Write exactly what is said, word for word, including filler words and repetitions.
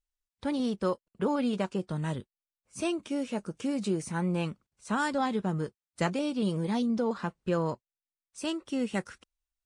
トニーとローリーだけとなる。せんきゅうひゃくきゅうじゅうさんねん、サードアルバム、ザ・デイリー・グラインドを発表。せんきゅうひゃく